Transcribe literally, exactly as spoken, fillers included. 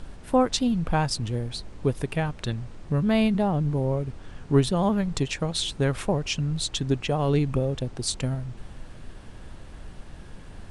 Fourteen passengers, with the captain, remained on board, resolving to trust their fortunes to the jolly boat at the stern.